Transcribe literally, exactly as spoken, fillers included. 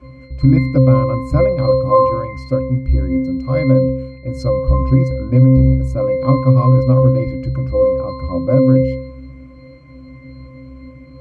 to lift the ban on selling alcohol during certain periods in Thailand. In some countries, limiting selling alcohol is not related to controlling alcohol beverage.